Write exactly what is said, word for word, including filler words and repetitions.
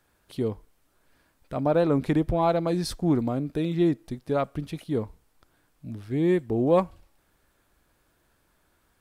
Aqui, ó. Tá amarelão. Queria ir pra uma área mais escura, mas não tem jeito. Tem que tirar a print aqui, ó. Vamos ver. Boa.